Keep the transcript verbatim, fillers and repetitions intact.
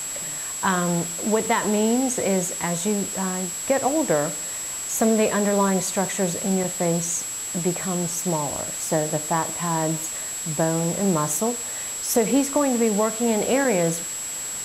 Um, what that means is as you uh, get older, some of the underlying structures in your face become smaller. So the fat pads, bone, and muscle. So he's going to be working in areas